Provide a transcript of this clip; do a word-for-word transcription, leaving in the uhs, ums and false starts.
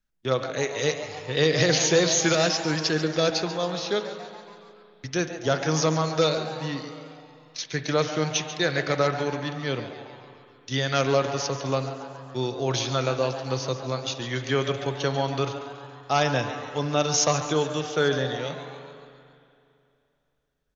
Yok, e, e, e- hepsi hepsini açtım. Hiç elimde açılmamış yok. Bir de yakın zamanda bir spekülasyon çıktı ya, ne kadar doğru bilmiyorum. D N R'larda satılan, bu orijinal adı altında satılan işte Yu-Gi-Oh'dur, Pokemon'dur. Aynen. Onların sahte olduğu söyleniyor.